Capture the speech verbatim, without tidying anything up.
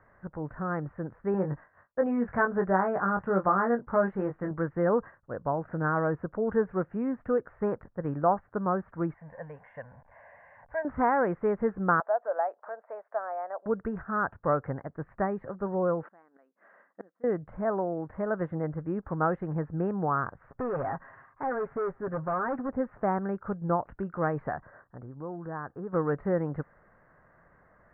multiple times since then. The news comes a day after a violent protest in Brazil, where Bolsonaro supporters refused to accept that he lost the most recent election. Prince Harry says his mother, the late Princess Diana, would be heartbroken at the state of the royal family. In a third tell-all television interview promoting his memoir, Spare, Harry says the divide with his family could not be greater, and he ruled out ever returning to